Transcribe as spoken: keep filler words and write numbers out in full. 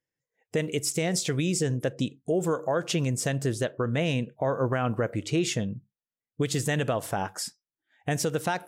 then it stands to reason that the overarching incentives that remain are around reputation, which is then about facts. And so the fact